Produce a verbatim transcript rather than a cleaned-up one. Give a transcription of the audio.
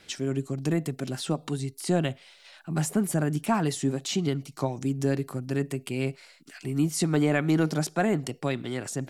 Ve lo ricorderete per la sua posizione abbastanza radicale sui vaccini anti-Covid. Ricorderete che all'inizio in maniera meno trasparente, poi in maniera sempre